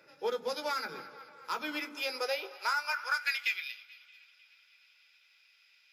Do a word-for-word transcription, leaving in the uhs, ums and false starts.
ஒரு பொதுவானது. அபிவிருத்தி என்பதை நாங்கள் புறக்கணிக்கவில்லை.